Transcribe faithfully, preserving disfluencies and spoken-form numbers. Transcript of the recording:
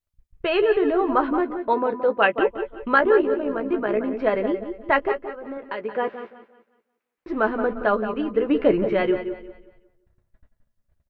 పేలుడులో మహ్మద్ ఒమర్తో పాటు మరో ఇరవై మంది మరణించారని తఖత్ గవర్నర్ అధికారి మహమ్మద్ తౌహీదీ ధృవీకరించారు.